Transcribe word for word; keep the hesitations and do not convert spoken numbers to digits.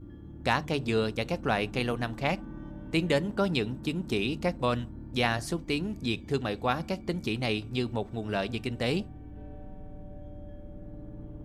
Cả cây dừa và các loại cây lâu năm khác tiến đến có những chứng chỉ carbon và xúc tiến việc thương mại hóa các tín chỉ này như một nguồn lợi về kinh tế.